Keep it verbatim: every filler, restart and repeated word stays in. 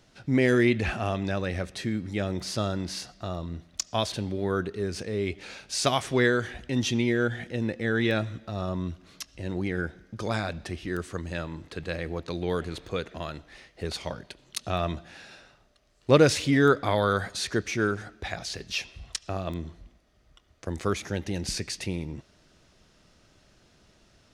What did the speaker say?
married. Um, now they have two young sons. Um, Austin Ward is a software engineer in the area, um, and we are glad to hear from him today what the Lord has put on his heart. Um, let us hear our scripture passage um, from First Corinthians sixteen.